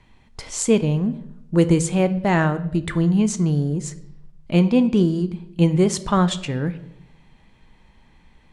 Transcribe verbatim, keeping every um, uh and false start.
sitting with his head bowed between his knees, and indeed, in this posture,